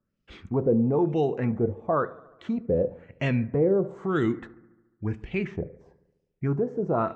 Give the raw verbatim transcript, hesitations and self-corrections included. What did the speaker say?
with a noble and good heart keep it and bear fruit with patience. You know, this is a,